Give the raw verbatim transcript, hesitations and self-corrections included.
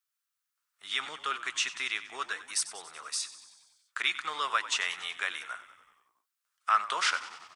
Ему только четыре года исполнилось. Крикнула в отчаянии Галина. Антоша,